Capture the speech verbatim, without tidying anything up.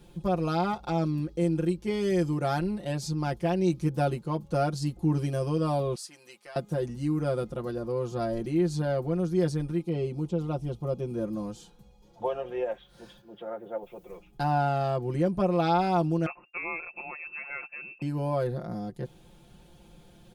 parlar amb Enrique Duran, és mecànic d'helicòpters i coordinador del Sindicat Lliure de Treballadors Aeris. Eh, buenos días, Enrique, y muchas gracias por atendernos. Buenos días, muchas gracias a vosotros. Uh, volíem parlar amb una... Digo, aquest...